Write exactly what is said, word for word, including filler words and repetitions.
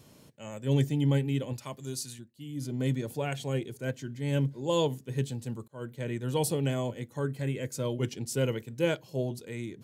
Uh, the only thing you might need on top of this is your keys and maybe a flashlight if that's your jam. Love the Hitch and Timber Card Caddy. There's also now a Card Caddy X L, which instead of a cadet holds a